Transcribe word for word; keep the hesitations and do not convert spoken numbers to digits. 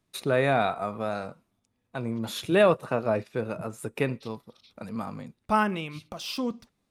אשליה, אבל אני משלה אותך רייפר, אז זה כן טוב, אני מאמין. פנים, פשוט